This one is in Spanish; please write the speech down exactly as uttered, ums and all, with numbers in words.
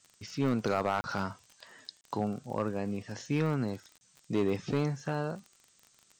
comisión trabaja con organizaciones de defensa